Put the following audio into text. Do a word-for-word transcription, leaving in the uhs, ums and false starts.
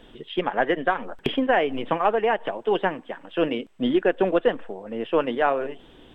起码他认账了。现在你从澳大利亚角度上讲，说你你一个中国政府，你说你要